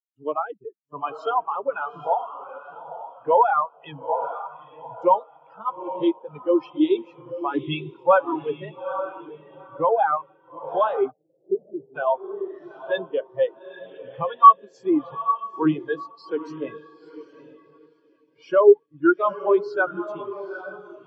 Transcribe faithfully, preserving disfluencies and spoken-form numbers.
What I did for myself, I went out and bought. Go out and bought. Don't complicate the negotiations by being clever with it. Go out, play, prove yourself, then get paid. Coming off a season where you missed six games, show you're going to play seventeen.